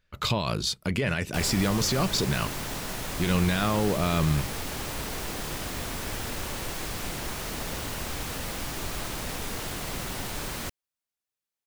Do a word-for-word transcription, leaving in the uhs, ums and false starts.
a cause. Again, I, I see the almost the opposite now. You know, now um,